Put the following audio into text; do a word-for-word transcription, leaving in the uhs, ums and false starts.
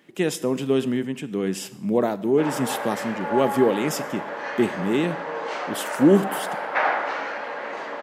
Questão de dois mil e vinte e dois. Moradores em situação de rua, a violência que permeia, os furtos